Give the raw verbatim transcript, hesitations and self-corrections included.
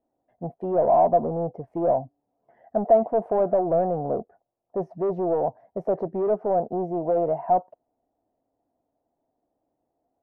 and feel all that we need to feel. I'm thankful for the learning loop. This visual is such a beautiful and easy way to help